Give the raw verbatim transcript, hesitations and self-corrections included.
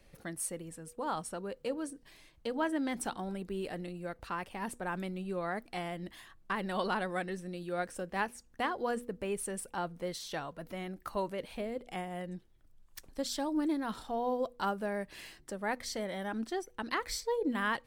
different cities as well. So it, it was, it wasn't meant to only be a New York podcast, but I'm in New York and I know a lot of runners in New York. So that's, that was the basis of this show. But then COVID hit and the show went in a whole other direction. And I'm just, I'm actually not